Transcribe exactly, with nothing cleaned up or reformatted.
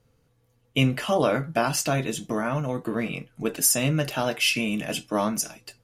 In color, bastite is brown or green, with the same metallic sheen as bronzite.